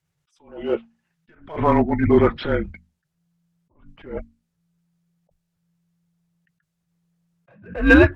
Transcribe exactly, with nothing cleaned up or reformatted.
Persone che, che parlano con i loro accenti. Ok. Le-